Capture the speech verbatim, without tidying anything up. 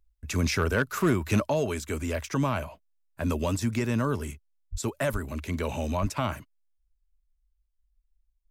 to ensure their crew can always go the extra mile, and the ones who get in early so everyone can go home on time.